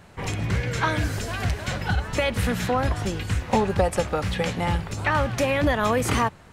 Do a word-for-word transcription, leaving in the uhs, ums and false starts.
Um, bed for four, please. All the beds are booked right now. Oh, damn, that always happens.